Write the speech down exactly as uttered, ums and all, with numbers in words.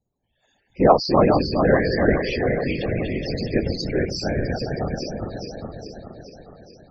He also uses various picture techniques to demonstrate scientific concepts.